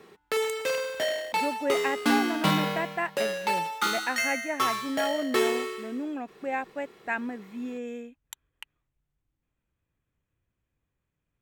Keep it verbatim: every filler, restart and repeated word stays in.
Dzogoe atɔ nɔnɔmetata eve le axadzi axadzi na wo nɔewo le nuŋlɔkpea ƒe tame vie.